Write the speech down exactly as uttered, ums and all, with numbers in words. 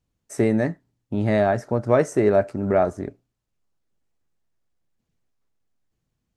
Ser, né? Em reais, quanto vai ser lá aqui no Brasil?